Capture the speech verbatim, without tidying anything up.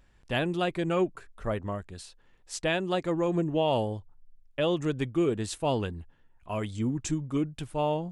"Stand like an oak," cried Marcus. "Stand like a Roman wall. Eldred the Good is fallen. Are you too good to fall?"